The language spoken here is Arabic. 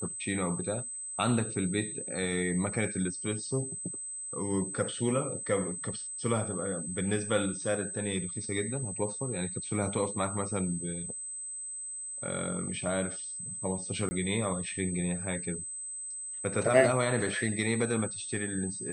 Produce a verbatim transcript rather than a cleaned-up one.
كابتشينو او بتاع. عندك في البيت آه، مكنه الاسبريسو وكبسوله. ك- كبسوله هتبقى بالنسبه للسعر التاني رخيصه جدا، هتوفر يعني. كبسوله هتقف معاك مثلا ب آه، مش عارف خمستاشر جنيه او عشرين جنيه حاجه كده. فانت هتعمل تمام. قهوه يعني ب عشرين جنيه بدل ما تشتري